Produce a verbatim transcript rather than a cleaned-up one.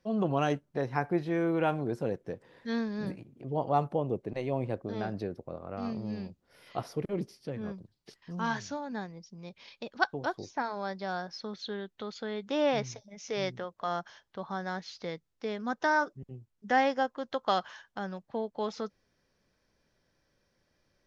ポンドもらいってひゃくじゅうグラムぐらいそれって。うんうん、ワンポンドってね、よんひゃくなんじゅうとかだから、うんうんうん、あ、それよりちっちゃいなと思って。うん、ああ、そうなんですね。え、わ、わきさんはじゃあ、そうすると、それで先生とかと話してって、また大学とか、あの、高校卒